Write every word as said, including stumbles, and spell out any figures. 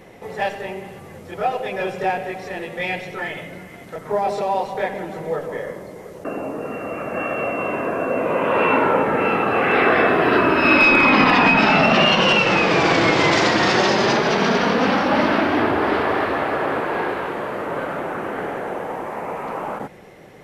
Testing, developing those tactics and advanced training across all spectrums of warfare.